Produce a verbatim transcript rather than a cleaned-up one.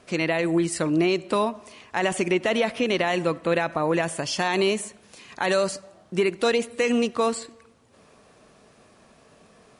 general Wilson Neto, a la secretaria general, doctora Paola Sayanes, a los directores técnicos